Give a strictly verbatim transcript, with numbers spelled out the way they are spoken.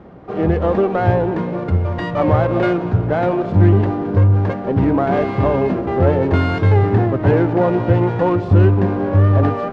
Any other man, I might live down the street, and you might call me friend. But there's one thing for certain, and it's